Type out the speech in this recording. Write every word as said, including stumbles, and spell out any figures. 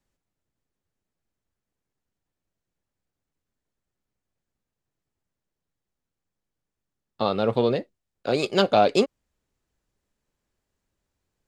ああ、なるほどね。あ、い、なんか、イン